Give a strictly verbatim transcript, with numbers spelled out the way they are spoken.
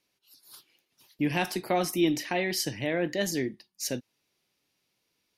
"You have to cross the entire Sahara Desert," said